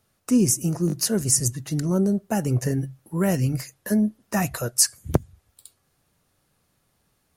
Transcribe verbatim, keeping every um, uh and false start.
These include services between London Paddington, Reading and Didcot.